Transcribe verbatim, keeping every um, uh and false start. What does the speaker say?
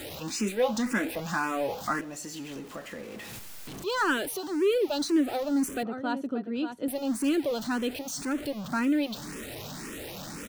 And she's real different from how Artemis is usually portrayed. Yeah, so the reinvention of Artemis by the classical Greeks is an example of how they constructed binary